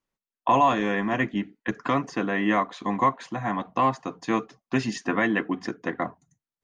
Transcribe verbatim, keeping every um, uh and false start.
Alajõe märgib, et kantselei jaoks on kaks lähemat aastat seotud tõsiste väljakutsetega.